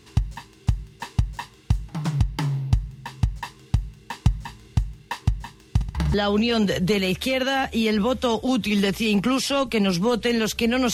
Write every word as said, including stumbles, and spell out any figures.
La unión de la izquierda y el voto útil, decía incluso que nos voten los que no nos